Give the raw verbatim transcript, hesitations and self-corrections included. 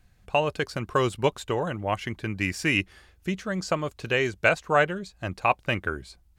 Politics and Prose bookstore in Washington, D C, featuring some of today's best writers and top thinkers.